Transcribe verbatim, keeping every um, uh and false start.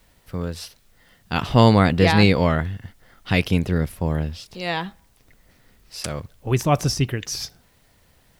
If it was at home or at Disney yeah. or hiking through a forest. Yeah. So always lots of secrets.